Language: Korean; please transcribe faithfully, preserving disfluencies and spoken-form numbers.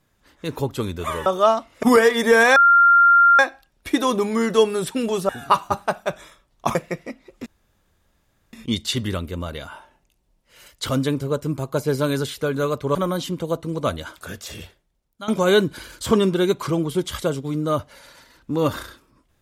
걱정이 되더라고요. 왜 이래? 피도 눈물도 없는 승부사. 이 집이란 게 말이야, 전쟁터 같은 바깥 세상에서 시달리다가 돌아 편안한 쉼터 같은 곳 아니야. 그렇지. 난 과연 손님들에게 그런 곳을 찾아주고 있나, 뭐